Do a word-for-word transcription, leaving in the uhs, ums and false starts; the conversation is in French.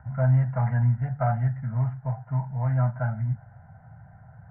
La compagnie est organisée par Lietuvos sporto orientavi.